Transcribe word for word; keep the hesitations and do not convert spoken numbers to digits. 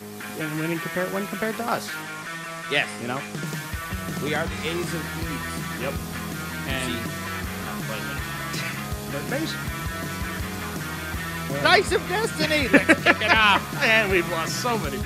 when, when, compared, when compared to us. Yes. You know? We are the A's of Thieves. Yep. And... Third base. Dice of Destiny! Let's kick it off. And we've lost so many